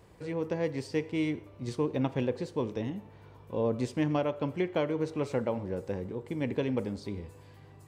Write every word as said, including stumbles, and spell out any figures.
होता है जिससे कि जिसको एनाफिलैक्सिस बोलते हैं और जिसमें हमारा कंप्लीट कार्डियोवास्कुलर शटडाउन हो जाता है, जो कि मेडिकल इमरजेंसी है।